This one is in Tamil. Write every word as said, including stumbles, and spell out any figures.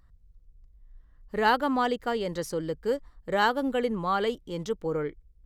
ராகமாலிகா என்ற சொல்லுக்கு ராகங்களின் மாலை என்று பொருள்.